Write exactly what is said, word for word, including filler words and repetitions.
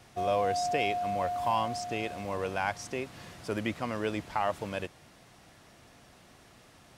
lower state, a more calm state, a more relaxed state. So they become a really powerful meditation.